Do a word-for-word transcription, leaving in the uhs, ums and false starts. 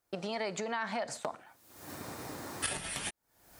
din regiunea Kherson.